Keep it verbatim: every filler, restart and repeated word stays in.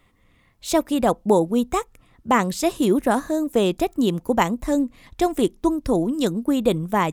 Sau khi đọc bộ quy tắc, bạn sẽ hiểu rõ hơn về trách nhiệm của bản thân trong việc tuân thủ những quy định và